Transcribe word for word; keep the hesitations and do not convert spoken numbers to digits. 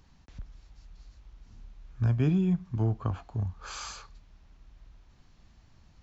набери буковку с